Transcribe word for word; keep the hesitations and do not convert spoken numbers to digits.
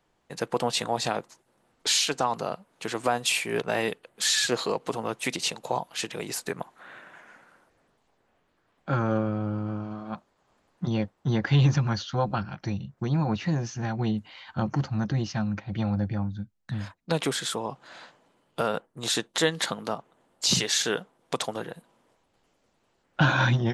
在不同情况下适当的就是弯曲来适合不同的具体情况，是这个意思对吗？呃，也也可以这么说吧。对，我因为我确实是在为呃不同的对象改变我的标准。嗯。那就是说，呃，你是真诚的歧视不同的人。啊，也